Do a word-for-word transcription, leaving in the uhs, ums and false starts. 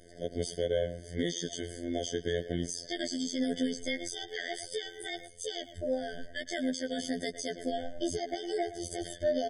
Atmosfera w mieście czy w naszej tej okolicy? Czego się dzisiaj nauczyłeś? Trzeba oszczędzać ciepło. A czemu trzeba oszczędzać ciepło? I żeby ile jakiś czas w